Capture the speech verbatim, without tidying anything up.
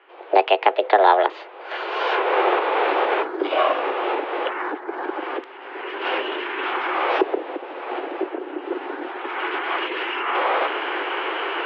¿De qué capítulo hablas?